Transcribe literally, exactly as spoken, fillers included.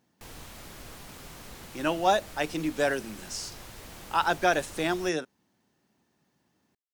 You know what? I can do better than this. I- I've got a family that